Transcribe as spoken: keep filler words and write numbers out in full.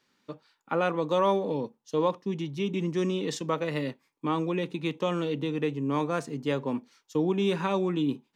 alarba garowo o so waktuji jeeɗiɗi joni e subaka he ma ngule kiki tolno e degré ji nogas e jeegom so wuli ha wuli